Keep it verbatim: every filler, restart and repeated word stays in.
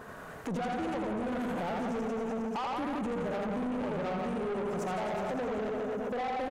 तजारती आपके जो बरामदी और बरामदी खसारा खत्म हो गया।